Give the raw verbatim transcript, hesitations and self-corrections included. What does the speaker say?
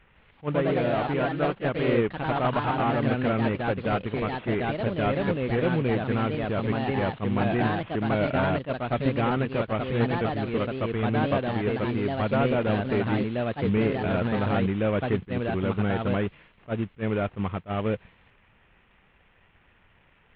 හොඳයි අපි අදත් අපේ කතා බහ ආරම්භ කරන්නේ එක්ක ජාතික පක්ෂයේ එක්ක ජාතික පෙරමුණේ ජනාධිපති අපේක්ෂකයා සම්බන්ධයෙන් සති ගානක ප්‍රශ්නයකට පිළිතුරක් අපේ ඉන්නේ පසුගිය බදාදා දවසේදී මේ සඳහා නිල වචන පිළිතුරු ලැබුණා. ඒ තමයි සජිත් ප්‍රේමදාස මහතාව